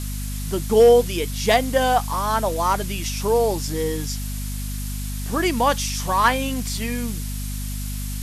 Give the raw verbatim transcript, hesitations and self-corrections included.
the goal, the agenda on a lot of these trolls is pretty much trying to